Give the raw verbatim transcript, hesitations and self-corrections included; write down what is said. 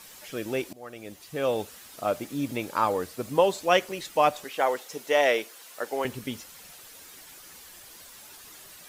actually late morning until uh, the evening hours. The most likely spots for showers today are going to be